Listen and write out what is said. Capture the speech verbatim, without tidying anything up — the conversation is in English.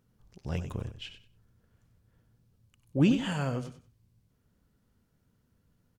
language. We have